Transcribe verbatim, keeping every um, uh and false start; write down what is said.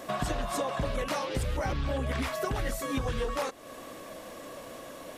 To the top of your lungs, grab all your peeps. Don't wanna see you on your work.